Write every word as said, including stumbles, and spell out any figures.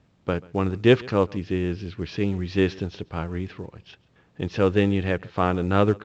But one of the difficulties is, is we're seeing resistance to pyrethroids. And so then you'd have to find another